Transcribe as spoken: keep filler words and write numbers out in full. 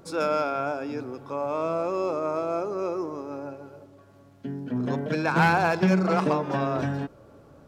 يلقى رب العالي الرحمن